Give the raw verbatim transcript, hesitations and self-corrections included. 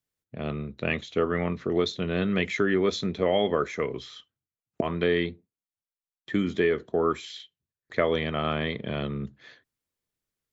And thanks to everyone for listening in. Make sure you listen to all of our shows. Monday, Tuesday, of course, Kelly and I, and